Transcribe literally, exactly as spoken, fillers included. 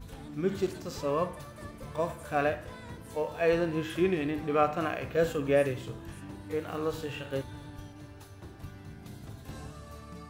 ma jirto sabab qof kale oo aydan heshiinaynin dhibaatana ay ka soo gaarayso in alla si shaqeeyo